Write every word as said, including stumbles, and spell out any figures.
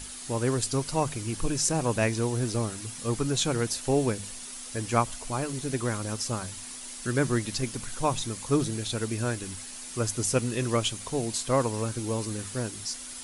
While they were still talking, he put his saddlebags over his arm, opened the shutter its full width, and dropped quietly to the ground outside, remembering to take the precaution of closing the shutter behind him, lest the sudden inrush of cold startle the Leffingwells and their friends.